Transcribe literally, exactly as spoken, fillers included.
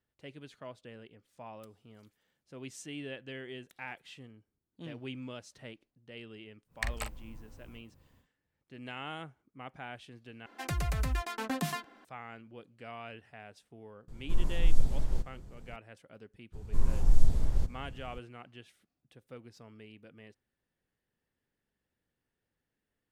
take up his cross daily, and follow him. So we see that there is action mm. that we must take daily in following Jesus. That means deny my passions, deny, find what God has for me today, but also find what God has for other people, because my job is not just to focus on me, but man,